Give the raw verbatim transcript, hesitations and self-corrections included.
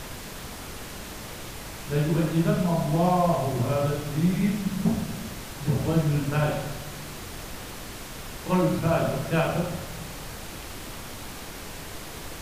ليؤدبن الله هذا الدين بالظلم الفاجر. كل فاجر كافر